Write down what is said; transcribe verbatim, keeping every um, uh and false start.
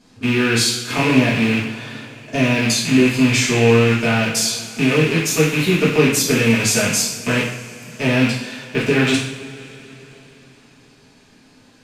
Beers coming at you and making sure that, you know, it's like you keep the plate spinning in a sense, right? And if they're just